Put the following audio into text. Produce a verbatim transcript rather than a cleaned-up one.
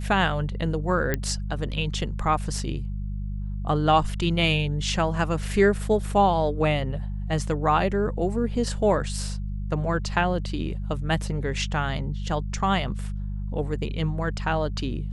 found in the words of an ancient prophecy. A lofty name shall have a fearful fall when, as the rider over his horse, the mortality of Metzengerstein shall triumph over the immortality